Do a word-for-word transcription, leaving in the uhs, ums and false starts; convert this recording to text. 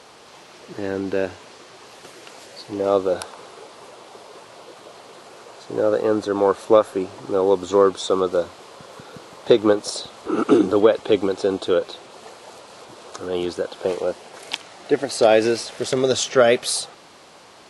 And uh, so now the so now the ends are more fluffy, and they'll absorb some of the pigments, the wet pigments into it, and I use that to paint with. Different sizes for some of the stripes.